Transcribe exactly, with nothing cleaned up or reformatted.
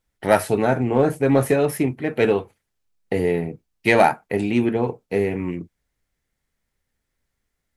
razonar no es demasiado simple, pero eh, ¿qué va? El libro em,